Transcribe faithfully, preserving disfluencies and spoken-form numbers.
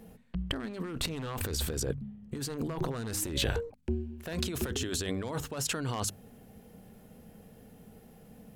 during a routine office visit using local anesthesia. Thank you for choosing Northwestern Hospital.